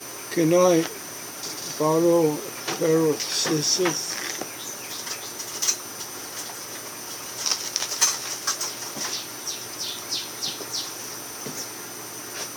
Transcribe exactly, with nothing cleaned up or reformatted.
Good night, bottle paralysis.